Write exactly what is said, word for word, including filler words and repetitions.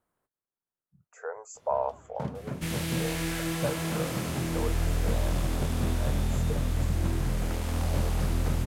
Trim spa formerly contained Bedford, North Carolina, United States.